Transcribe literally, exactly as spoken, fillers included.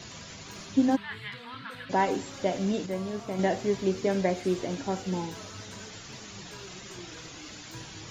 He noted bikes that meet the new standards use lithium batteries and cost more.